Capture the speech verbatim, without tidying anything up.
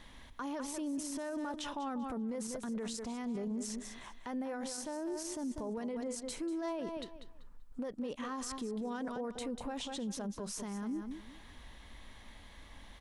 I have seen so much harm from misunderstandings, and they are so simple when it is too late. Let me ask you one or two questions, Uncle Sam.